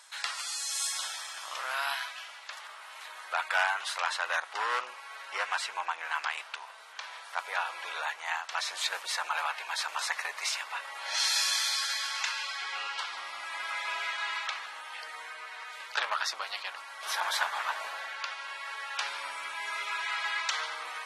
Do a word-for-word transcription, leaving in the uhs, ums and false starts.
Laura. Bahkan setelah sadar pun dia masih memanggil nama itu. Tapi alhamdulillahnya pasien sudah bisa melewati masa-masa kritisnya, Pak. Terima kasih banyak ya, Dok. Sama-sama, Pak.